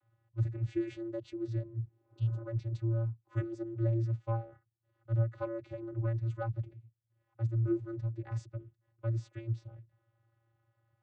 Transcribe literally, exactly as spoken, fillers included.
With the confusion that she was in, Eva went into a crimson blaze of fire, and her colour came and went as rapidly as the movement of the aspen by the streamside.